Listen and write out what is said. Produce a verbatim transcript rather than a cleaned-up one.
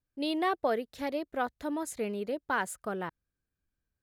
ନୀନା ପରୀକ୍ଷାରେ ପ୍ରଥମ ଶ୍ରେଣୀରେ ପାସ୍ କଲା ।